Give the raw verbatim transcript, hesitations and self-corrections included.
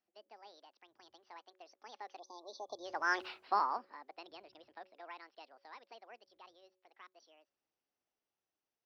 bit delayed at spring planting, so I think there's plenty of folks that are saying we should could use a long fall, uh, but then again, there's going to be some folks that go right on schedule. So I would say the word that you've got to use for the crop this year is